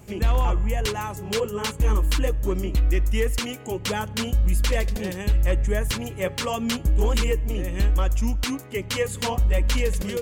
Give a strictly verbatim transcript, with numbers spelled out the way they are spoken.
Now I realize more lines gonna flip with me. They taste me, congrat me, respect me, uh-huh. address me, applaud me, don't hate me. Uh-huh. My true cute can kiss her, that kiss me.